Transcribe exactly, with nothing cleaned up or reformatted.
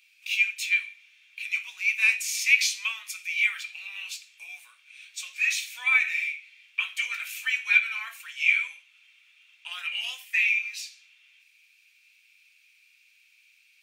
Q two. Can you believe that? Six months of the year is almost over. So this Friday, I'm doing a free webinar for you on all things